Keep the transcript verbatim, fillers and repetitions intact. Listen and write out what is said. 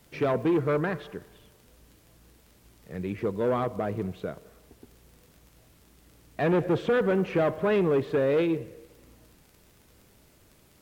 shall be her master's, and he shall go out by himself. And if the servant shall plainly say,